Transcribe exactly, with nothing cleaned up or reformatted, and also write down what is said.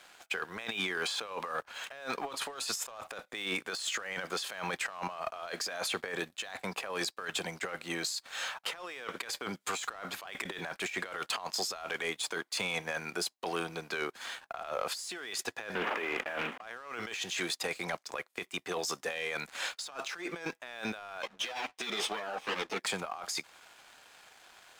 after many years sober. And what's worse, it's thought that the, the strain of this family trauma uh, exacerbated Jack and Kelly's burgeoning drug use. Kelly had, I guess, been prescribed Vicodin after she got her tonsils out at age thirteen, and this ballooned into uh, a serious dependency. And by her own admission, she was taking up to like fifty pills a day and sought treatment, and uh, Jack did as well for an addiction to oxycodone.